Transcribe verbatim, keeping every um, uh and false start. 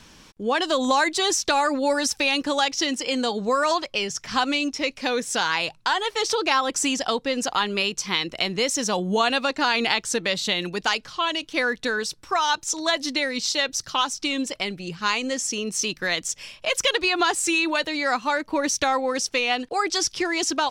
One of the largest Star Wars fan collections in the world is coming to Kosai. Unofficial Galaxies opens on May tenth, and this is a one-of-a-kind exhibition with iconic characters, props, legendary ships, costumes, and behind-the-scenes secrets. It's going to be a must-see whether you're a hardcore Star Wars fan or just curious about